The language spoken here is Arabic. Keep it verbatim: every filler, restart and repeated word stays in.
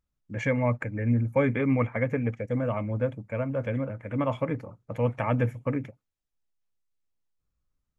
ده شيء مؤكد، لان ال فايف ام والحاجات اللي بتعتمد على المودات والكلام ده هتعتمد هتعتمد على الخريطه، هتقعد تعدل في الخريطه.